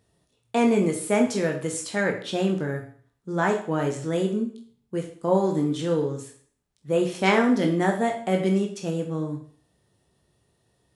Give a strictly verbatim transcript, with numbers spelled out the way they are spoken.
And in the center of this turret chamber, likewise laden with gold and jewels, they found another ebony table.